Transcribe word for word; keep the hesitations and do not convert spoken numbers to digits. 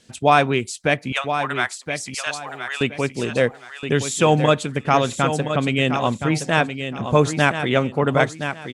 That's why we expect a young why we expect a young really quickly. There, there's so much of the college content coming in on pre-snap and post-snap for young quarterbacks.